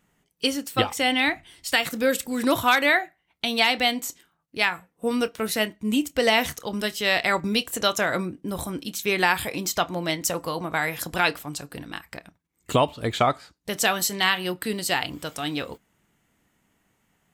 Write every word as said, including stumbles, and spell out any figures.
is het vaccin ja. er, stijgt de beurskoers nog harder en jij bent ja, honderd procent niet belegd omdat je erop mikte dat er een, nog een iets weer lager instapmoment zou komen waar je gebruik van zou kunnen maken. Klopt, exact. Dat zou een scenario kunnen zijn dat dan je